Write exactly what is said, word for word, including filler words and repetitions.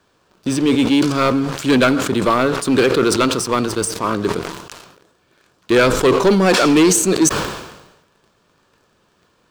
die Sie mir gegeben haben. Vielen Dank für die Wahl zum Direktor des Landschaftsverbandes Westfalen-Lippe. Der Vollkommenheit am nächsten ist